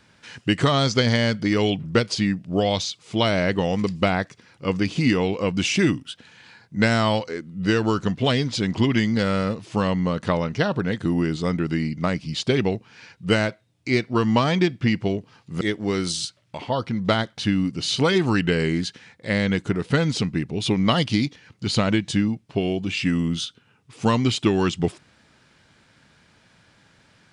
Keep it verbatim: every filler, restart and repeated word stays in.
because they had the old Betsy Ross flag on the back of the heel of the shoes. Now, there were complaints, including uh, from uh, Colin Kaepernick, who is under the Nike stable, that it reminded people that it was harken back to the slavery days, and it could offend some people. So Nike decided to pull the shoes from the stores before.